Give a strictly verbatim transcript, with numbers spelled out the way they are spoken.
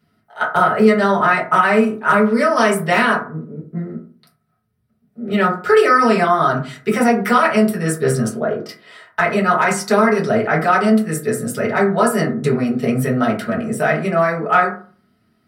uh, you know, I, I, I realized that, you know, pretty early on, because I got into this business late. I, you know, I started late. I got into this business late. I wasn't doing things in my twenties. I, you know, I, I